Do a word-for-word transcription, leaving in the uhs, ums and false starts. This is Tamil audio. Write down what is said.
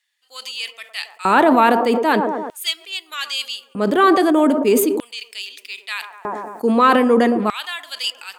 போது ஏற்பட்ட ஆரவாரத்தை தான் செம்பியன் மாதேவி மதுராந்தகனோடு பேசிக் கொண்டிருக்கையில் கேட்டார். குமாரனுடன் வாதாடுவதை